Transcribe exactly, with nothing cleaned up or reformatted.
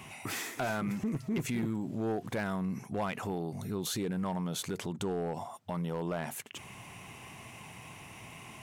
Um, if you walk down Whitehall, you'll see an anonymous little door on your left.